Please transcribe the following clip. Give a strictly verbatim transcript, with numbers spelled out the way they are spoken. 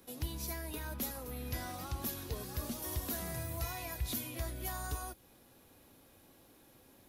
你想要的温柔，我不问，我要去拥有。